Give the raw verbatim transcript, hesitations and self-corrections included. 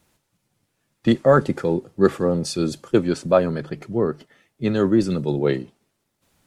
The article references previous biometric work in a reasonable way.